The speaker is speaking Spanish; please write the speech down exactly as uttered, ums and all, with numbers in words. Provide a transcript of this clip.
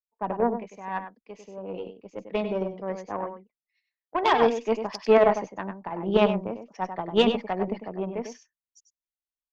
carbón que se, ha- que se, que se prende dentro de esta olla. Una vez que estas piedras están calientes, o sea, calientes, calientes, calientes,